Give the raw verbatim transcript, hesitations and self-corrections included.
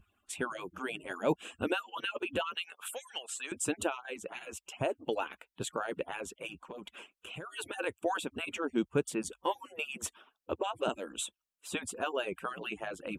hero Green Arrow. The Mel will now be donning formal suits and ties as Ted Black, described as a, quote, charismatic force of nature who puts his own needs above others. Suits L A currently has a